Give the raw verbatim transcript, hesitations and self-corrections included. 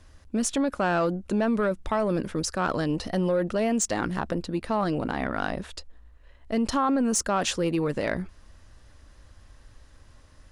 Mister MacLeod, the Member of Parliament from Scotland, and Lord Lansdowne happened to be calling when I arrived. And Tom and the Scotch lady were there.